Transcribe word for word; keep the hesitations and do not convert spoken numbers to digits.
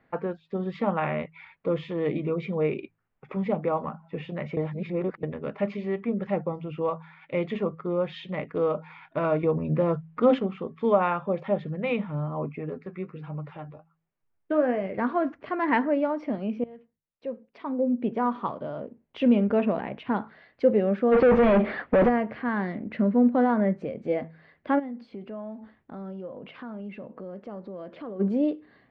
都都是向来都是以流行为风向标嘛，就是哪些你喜欢的那个，他其实并不太关注说，哎，这首歌是哪个呃有名的歌手所作啊，或者他有什么内涵啊，我觉得这并不是他们看的。对，然后他们还会邀请一些就唱功比较好的知名歌手来唱，就比如说最近我在看《乘风破浪的姐姐》，他们其中嗯有唱一首歌叫做《跳楼机》，